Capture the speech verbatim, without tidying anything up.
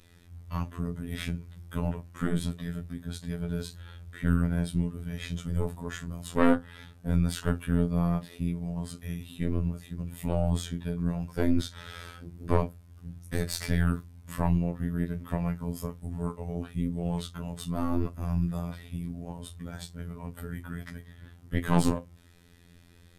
On probation, God approves of David because David is pure in his motivations. We know, of course, from elsewhere in the scripture that he was a human with human flaws who did wrong things, but it's clear from what we read in Chronicles that overall he was God's man and that he was blessed by God very greatly because of it.